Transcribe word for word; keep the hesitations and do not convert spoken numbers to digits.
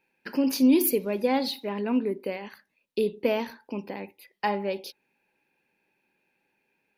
Il continue ses voyages vers l'Angleterre et perd contact avec